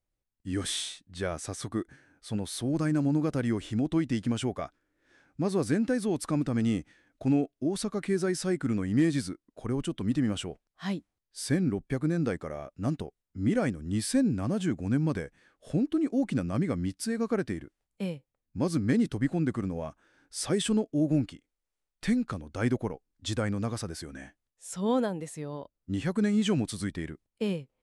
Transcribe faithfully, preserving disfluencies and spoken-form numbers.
よし、じゃあ早速その壮大な物語を紐解いていきましょうか。まずは全体像をつかむためにこの大阪経済サイクルのイメージ図、これをちょっと見てみましょう。はい。せんろっぴゃくねんだいからなんと未来のにせんななじゅうごねんまで本当に大きな波がみっつ描かれている。ええ。まず目に飛び込んでくるのは最初の黄金期、天下の台所、時代の長さですよね。そうなんですよ。にひゃくねん以上も続いている。ええ。